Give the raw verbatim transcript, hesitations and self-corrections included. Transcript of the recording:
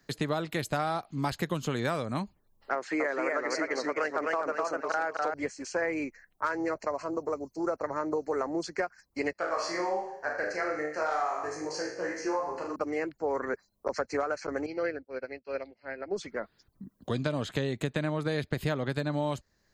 festival que está más que consolidado, ¿no? Así es, la verdad que sí, que nosotros encantados de presentar estos dieciséis años trabajando por la cultura, trabajando por la música, y en esta ocasión especial, en esta decimosexta edición, apostando también por los festivales femeninos y el empoderamiento de la mujer en la música. Cuéntanos, ¿qué, qué tenemos de especial o qué tenemos